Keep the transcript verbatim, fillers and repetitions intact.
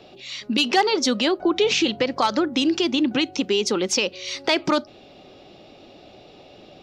বিজ্ঞানের যুগেও কুটির শিল্পের কদর দিনকে দিন বৃদ্ধি পেয়ে চলেছে, তাই